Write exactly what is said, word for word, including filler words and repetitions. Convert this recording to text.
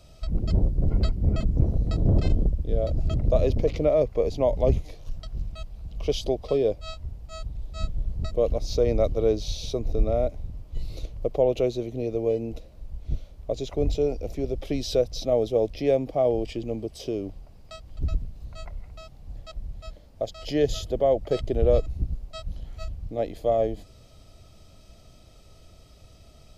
Yeah, that is picking it up, but it's not like crystal clear. But that's saying that there is something there. I apologise if you can hear the wind. I'll just go into a few of the presets now as well. G M power, which is number two. That's just about picking it up. ninety-five.